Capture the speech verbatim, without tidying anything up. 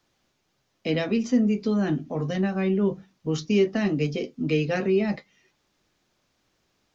Erabiltzen ditudan ordenagailu guztietan gehigarriak